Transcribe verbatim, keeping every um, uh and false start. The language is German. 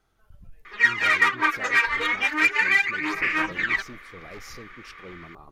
In der Regenzeit bedarf das Menschenleben sich regelmäßig zu reißenden Strömen an.